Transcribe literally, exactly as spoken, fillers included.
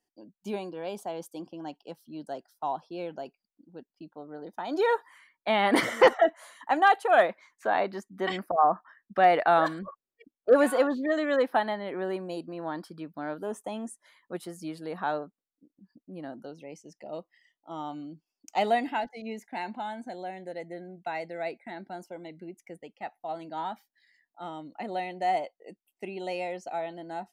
during the race, I was thinking like, if you'd like fall here, like would people really find you? And I'm not sure. So I just didn't fall. But um, it was it was really, really fun, and it really made me want to do more of those things, which is usually how, you know, those races go. Um, I learned how to use crampons. I learned that I didn't buy the right crampons for my boots because they kept falling off. Um, I learned that three layers aren't enough